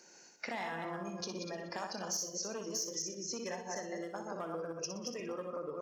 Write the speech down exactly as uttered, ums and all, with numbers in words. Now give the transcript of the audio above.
Creano nicchie di mercato nel settore dei servizi grazie all'elevato valore aggiunto dei loro prodotti.